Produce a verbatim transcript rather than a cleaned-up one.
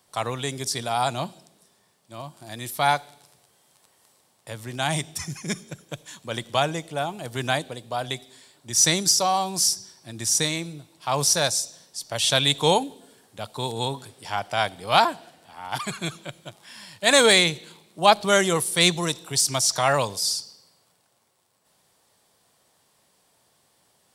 Caroling yun sila, no? No? And in fact, every night, balik-balik lang, every night, balik-balik, the same songs and the same houses, especially kung dako og ihatag, di ba? Anyway, what were your favorite Christmas carols?